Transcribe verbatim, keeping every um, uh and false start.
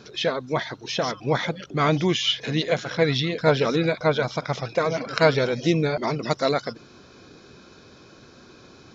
شعب موحد وشعب موحد ما عندوش هذه آفة خارجية خارجة علينا، خارجة على الثقافة نتاعنا، خارجة على ديننا، ما عندهم حتى علاقة.